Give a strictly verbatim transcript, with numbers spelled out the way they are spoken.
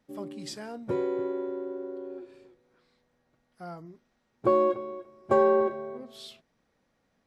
funky sound. Um, oops.